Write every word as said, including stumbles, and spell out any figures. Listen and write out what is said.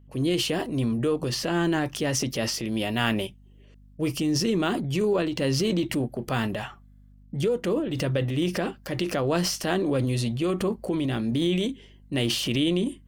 kunyesha ni mdogo sana kiasi cha asilimia nane. Wiki nzima jua litazidi tu kupanda. Joto litabadilika katika wastani wa nyuzi joto kumi na mbili na ishirini